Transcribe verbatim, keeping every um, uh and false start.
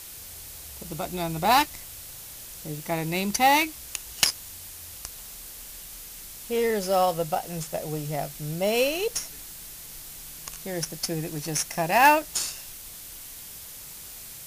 Put the button on the back. They've got a name tag. Here's all the buttons that we have made. Here's the two that we just cut out.